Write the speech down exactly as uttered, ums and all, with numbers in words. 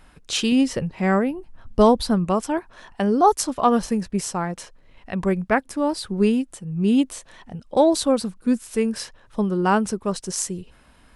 cheese and herring, bulbs and butter, and lots of other things besides, and bring back to us wheat and meat and all sorts of good things from the lands across the sea.